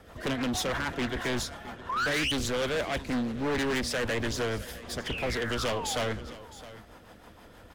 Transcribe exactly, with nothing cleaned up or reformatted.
I'm so happy because they deserve it. I can really, really say they deserve such a positive result. So